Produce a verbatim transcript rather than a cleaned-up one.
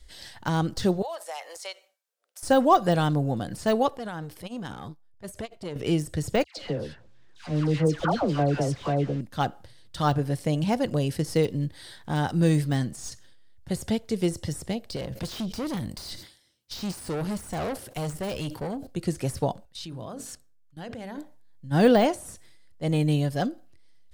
um, towards that and said, so what that I'm a woman? So what that I'm female? Perspective is perspective. And we've heard some other logo slogan type, type of a thing, haven't we, for certain uh, movements? Perspective is perspective. But she didn't. She saw herself as their equal because guess what? She was no better, no less than any of them.